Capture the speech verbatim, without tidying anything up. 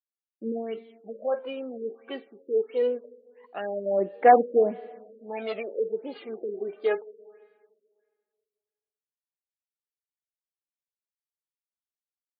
मैं बहुत ही मुश्किल सिचुएशन करके मैं मेरी एजुकेशन कंप्लीट किया।